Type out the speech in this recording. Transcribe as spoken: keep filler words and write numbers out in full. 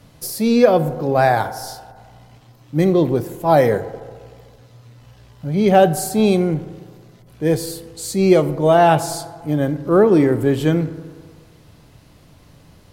sea of glass mingled with fire. He had seen this sea of glass in an earlier vision,